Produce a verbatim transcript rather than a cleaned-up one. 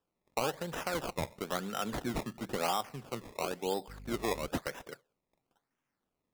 Auch in Salzburg gewannen anschließend die Grafen von Freiburg die Hoheitsrechte.